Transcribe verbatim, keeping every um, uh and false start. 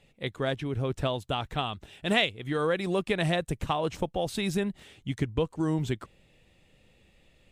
at graduate hotels dot com. And hey, if you're already looking ahead to college football season, you could book rooms at